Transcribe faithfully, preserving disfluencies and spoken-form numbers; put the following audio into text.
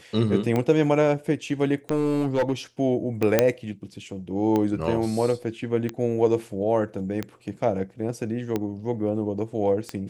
Eu Uhum. tenho muita memória afetiva ali com jogos tipo o Black de PlayStation dois. Eu tenho memória Nossa. afetiva ali com God of War também, porque, cara, a criança ali jogo- jogando God of War, assim,